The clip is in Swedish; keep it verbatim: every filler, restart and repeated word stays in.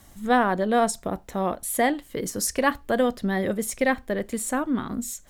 värdelös på att ta selfies och skrattade åt mig och vi skrattade tillsammans.